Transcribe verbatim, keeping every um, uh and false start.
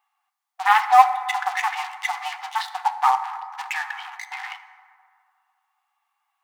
but I helped to contribute to the logistical problems the Germany experienced.